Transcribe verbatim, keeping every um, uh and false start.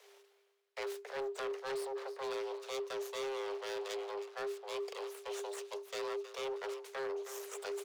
Aufgrund der großen Popularität der Serie war dann noch Hoffnung inzwischen spezieller Game of Thrones